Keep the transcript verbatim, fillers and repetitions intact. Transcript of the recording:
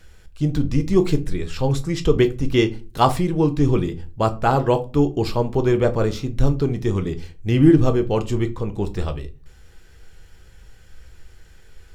কিন্তু দ্বিতীয় ক্ষেত্রে সংশ্লিষ্ট ব্যক্তিকে কাফির বলতে হলে বা তার রক্ত ও সম্পদের ব্যাপারে সিদ্ধান্ত নিতে হলে নিবিড়ভাবে পর্যবেক্ষণ করতে হবে।